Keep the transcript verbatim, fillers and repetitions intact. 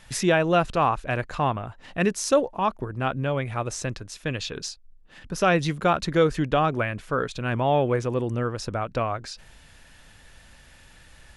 You see, I left off at a comma, and it's so awkward not knowing how the sentence finishes. Besides, you've got to go through Dogland first, and I'm always a little nervous about dogs.